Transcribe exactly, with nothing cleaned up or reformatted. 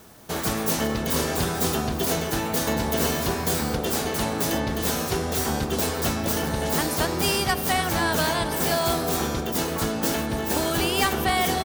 Ens van dir de fer una versió, volíem fer-ho